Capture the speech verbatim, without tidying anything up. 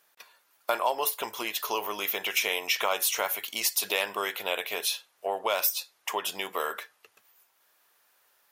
An almost complete cloverleaf interchange guides traffic east to Danbury, Connecticut, or west towards Newburgh.